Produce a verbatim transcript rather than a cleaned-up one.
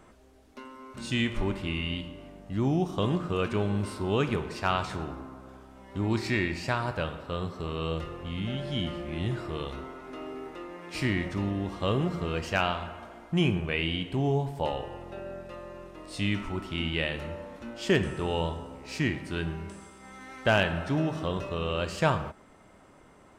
须菩提，如恒河中所有沙数，如是沙等恒河于意云何？是诸恒河沙，宁为多否？须菩提言：甚多，世尊。但诸恒河上